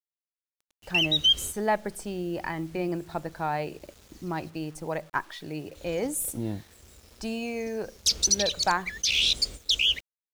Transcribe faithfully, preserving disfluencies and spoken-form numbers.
kind of celebrity and being in the public eye might be to what it actually is. Yeah. Do you look back